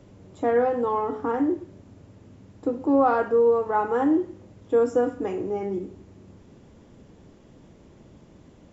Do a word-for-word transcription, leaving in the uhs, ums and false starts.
Cheryl Noronha Tunku Abdul Rahman Joseph McNally